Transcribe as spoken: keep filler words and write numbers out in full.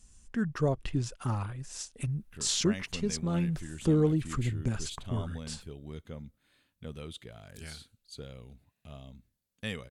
dropped his eyes and Kirk searched Franklin, his mind thoroughly for the best Chris Tomlin, words. Phil Wickham, you know, those guys. Yeah. So, um, anyway.